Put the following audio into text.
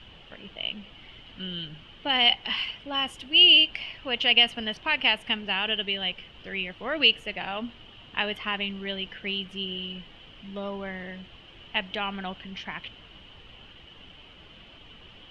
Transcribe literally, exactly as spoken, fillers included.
or anything. Mm. But last week, which I guess when this podcast comes out, it'll be like three or four weeks ago, I was having really crazy lower abdominal contractions.